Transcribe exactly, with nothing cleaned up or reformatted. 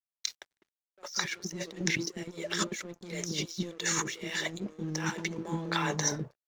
Lorsque Joseph ne put haïr rejoignit la division de Fougères et monta rapidement en grade.